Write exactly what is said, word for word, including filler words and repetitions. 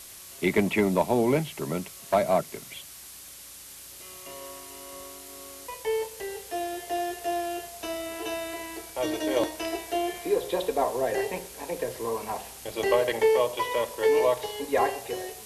He can tune the whole instrument by octaves. How's it feel? Feels just about right. I think I think that's low enough. Is the biting felt just after it flux? Yeah, I can feel it.